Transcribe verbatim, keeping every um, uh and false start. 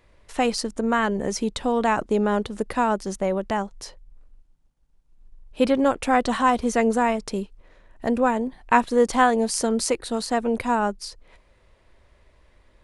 face of the man as he told out the amount of the cards as they were dealt. He did not try to hide his anxiety, and when, after the telling of some six or seven cards,